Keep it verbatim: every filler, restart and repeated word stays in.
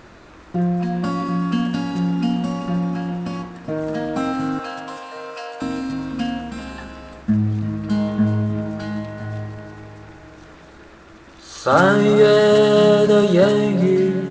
三月的烟雨